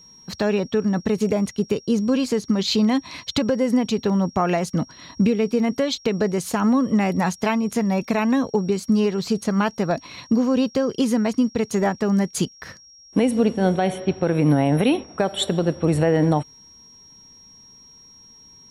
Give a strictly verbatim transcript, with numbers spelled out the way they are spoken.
Вторият тур на президентските избори с машина ще бъде значително по-лесно. Бюлетината ще бъде само на една страница на екрана, обясни Росица Матева, говорител и заместник-председател на ЦИК. На изборите на двадесет и първи ноември, когато ще бъде произведен нов